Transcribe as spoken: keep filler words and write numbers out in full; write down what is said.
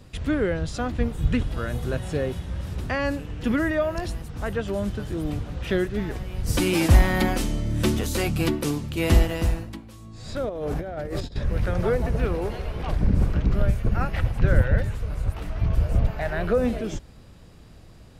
experience something different, let's say. And to be really honest, I just wanted to share it with you. So guys, what I'm going to do, I'm going up there and I'm going to